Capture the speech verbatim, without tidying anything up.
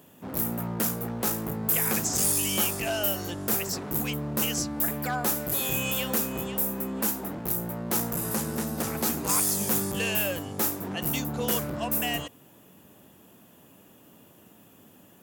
Got a legal advice to quit this record. Not too hard to learn a new chord or melody.